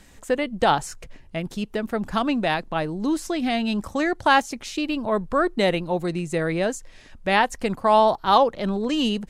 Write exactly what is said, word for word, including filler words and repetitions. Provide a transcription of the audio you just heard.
at dusk and keep them from coming back by loosely hanging clear plastic sheeting or bird netting over these areas. Bats can crawl out and leave